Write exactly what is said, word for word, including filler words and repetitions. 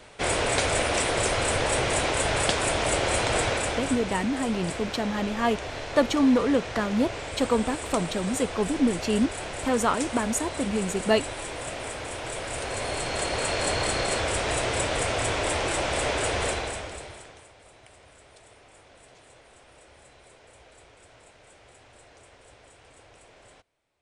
Tết Nguyên đán hai nghìn không trăm hai mươi hai, tập trung nỗ lực cao nhất cho công tác phòng chống dịch covid mười chín, theo dõi, bám sát tình hình dịch bệnh.